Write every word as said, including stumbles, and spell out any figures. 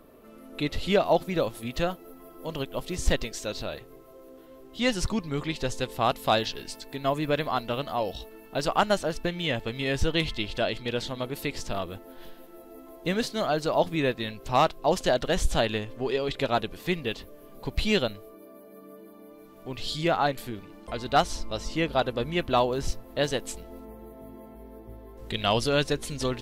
Geht hier auch wieder auf Vita und drückt auf die Settings-Datei. Hier ist es gut möglich, dass der Pfad falsch ist, genau wie bei dem anderen auch. Also anders als bei mir, bei mir ist er richtig, da ich mir das schon mal gefixt habe. Ihr müsst nun also auch wieder den Pfad aus der Adresszeile, wo ihr euch gerade befindet, kopieren und hier einfügen. Also das, was hier gerade bei mir blau ist, ersetzen. Genauso ersetzen solltet